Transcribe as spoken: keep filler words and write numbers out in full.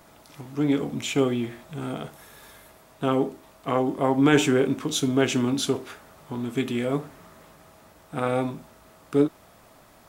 I'll bring it up and show you. Uh, now I'll, I'll measure it and put some measurements up on the video, um, but